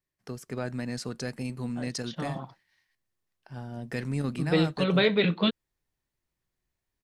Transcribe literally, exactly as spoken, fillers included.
तो उसके बाद मैंने सोचा कहीं घूमने चलते अच्छा। हैं। हाँ, गर्मी होगी ना वहाँ पे बिल्कुल तो। भाई बिल्कुल।